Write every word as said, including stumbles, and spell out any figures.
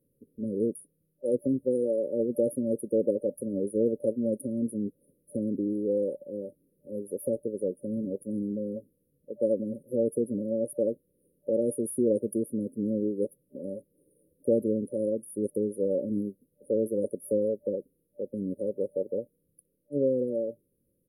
No, I think that uh, I would definitely like to go back up to my reserve a couple more times and try and be uh, uh, as effective as I can with learning more about my heritage and all aspects. But I also see what I could do for my community with uh, graduating college, see if there's uh, any holes that I could fill that, that they need help with up there. Uh,